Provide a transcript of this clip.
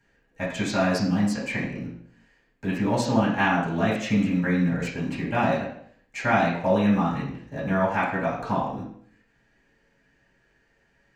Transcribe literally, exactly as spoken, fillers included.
exercise and mindset training. But if you also want to add the life-changing brain nourishment to your diet, try Qualia Mind at neurohacker dot com.